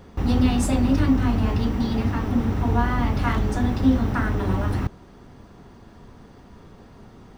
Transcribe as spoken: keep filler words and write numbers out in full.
ยังไงเซ็นให้ทันภายในอาทิตย์นี้นะคะคุณเพราะว่าทางเจ้าหน้าที่เขาตามมาแล้วล่ะค่ะ